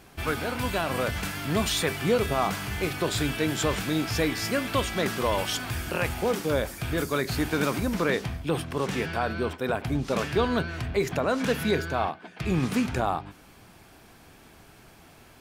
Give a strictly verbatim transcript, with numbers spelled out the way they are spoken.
En primer lugar, no se pierda estos intensos mil seiscientos metros. Recuerde, miércoles siete de noviembre, los propietarios de la quinta región estarán de fiesta. Invita.